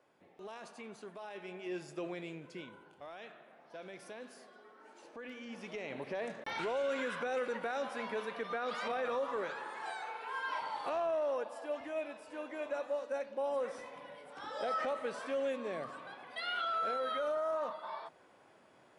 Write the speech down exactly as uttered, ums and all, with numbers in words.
The last team surviving is the winning team, all right? Does that make sense? It's a pretty easy game, okay? Rolling is better than bouncing because it can bounce right over it. Oh, it's still good, it's still good. That ball, that ball is, that cup is still in there. There we go.